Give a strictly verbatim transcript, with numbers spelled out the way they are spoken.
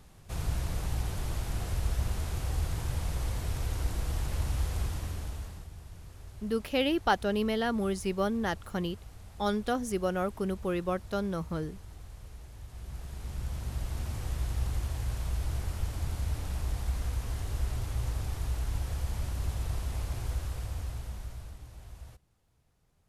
দুখেৰেই পাতনি মেলা মোৰ জীৱন নাটখনিত অন্তঃজীৱনৰ কোনো পৰিৱৰ্তন নহল